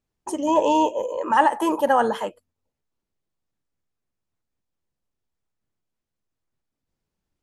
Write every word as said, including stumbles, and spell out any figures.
اللي هي ايه، معلقتين كده ولا حاجه.